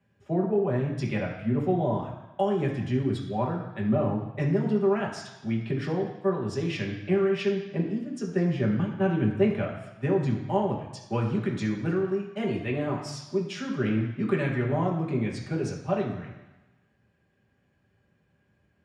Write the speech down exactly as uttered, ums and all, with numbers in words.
Affordable way to get a beautiful lawn. All you have to do is water and mow, and they'll do the rest. Weed control, fertilization, aeration, and even some things you might not even think of. They'll do all of it, while you could do literally anything else. With TruGreen, you can have your lawn looking as good as a putting green.